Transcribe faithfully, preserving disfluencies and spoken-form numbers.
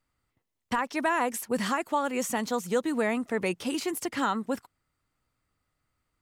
Pack your bags with high-quality essentials you'll be wearing for vacations to come with